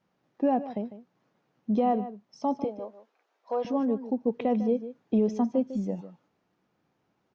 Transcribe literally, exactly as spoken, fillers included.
Peu après, Gabe Centeno rejoint le groupe aux claviers et au synthétiseur.